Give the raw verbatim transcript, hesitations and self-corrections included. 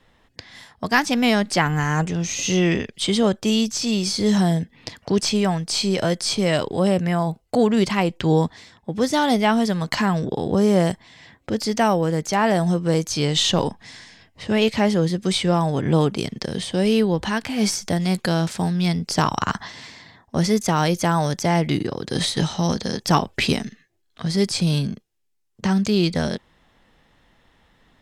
我刚前面有讲啊，就是其实我第一季是很鼓起勇气，而且我也没有顾虑太多，我不知道人家会怎么看我，我也不知道我的家人会不会接受，所以一开始我是不希望我露脸的。所以我 podcast 的那个封面照啊，我是找一张我在旅游的时候的照片，我是请当地的